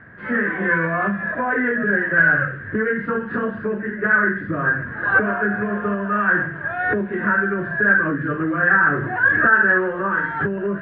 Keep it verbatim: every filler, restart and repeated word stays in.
You are. What are you doing there? You're in some tough fucking garage band. Got this one all night. Fucking handing us demos on the way out. Stand there all night. Call us.